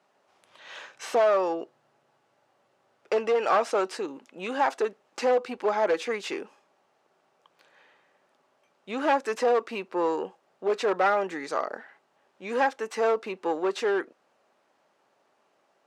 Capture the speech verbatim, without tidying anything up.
So, and then also too, you have to tell people how to treat you. You have to tell people what your boundaries are. You have to tell people what your